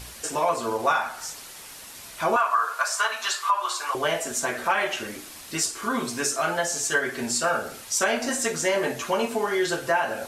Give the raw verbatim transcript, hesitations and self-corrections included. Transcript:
Laws are relaxed. However, a study just published in the Lancet Psychiatry disproves this unnecessary concern. Scientists examined twenty-four years of data